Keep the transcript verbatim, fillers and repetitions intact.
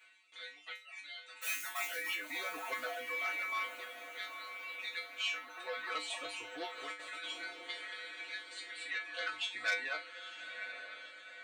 الصفوف والاجتماعية